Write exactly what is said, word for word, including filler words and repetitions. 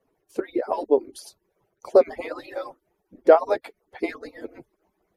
Three albums: Clemhalio, Dalek Palion.